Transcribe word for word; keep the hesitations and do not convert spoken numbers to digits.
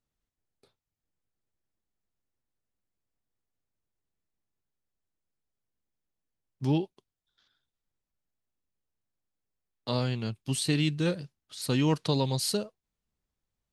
Bu aynen. Bu seride sayı ortalaması